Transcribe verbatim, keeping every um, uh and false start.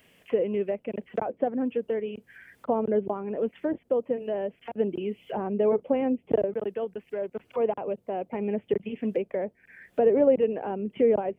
to Inuvik, and it's about seven hundred thirty kilometers long, and it was first built in the seventies. Um, there were plans to really build this road before that with uh, Prime Minister Diefenbaker, but it really didn't um, materialize